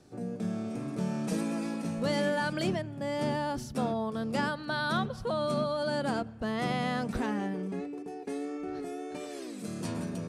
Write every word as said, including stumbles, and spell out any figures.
Well, I'm leaving this morning, got my arms folded up and crying.